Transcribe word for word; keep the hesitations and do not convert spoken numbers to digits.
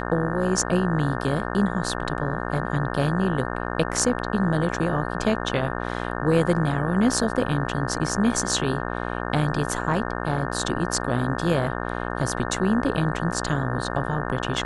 always a meager, inhospitable, and ungainly look, except in military architecture, where the narrowness of the entrance is necessary and its height adds to its grandeur, as between the entrance towers of our British